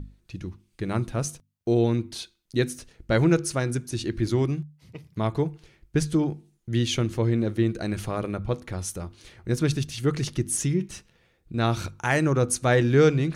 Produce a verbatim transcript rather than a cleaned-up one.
die du genannt hast. Und jetzt bei hundertzweiundsiebzig Episoden, Marco, bist du, wie ich schon vorhin erwähnt, ein erfahrener Podcaster. Und jetzt möchte ich dich wirklich gezielt nach ein oder zwei Learnings